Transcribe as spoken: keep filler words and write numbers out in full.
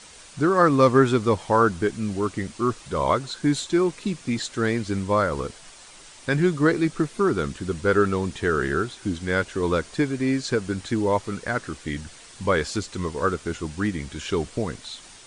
There are lovers of the hard-bitten working earth dogs who still keep these strains inviolate, and who greatly prefer them to the better-known terriers whose natural activities have been too often atrophied by a system of artificial breeding to show points.